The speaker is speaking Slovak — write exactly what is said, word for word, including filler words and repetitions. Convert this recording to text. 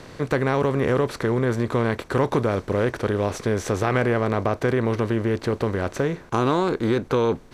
tak na úrovni Európskej únie vznikol nejaký Crocodile projekt, ktorý vlastne sa zameriava na batérie. Možno vy viete o tom viacej? Áno, je to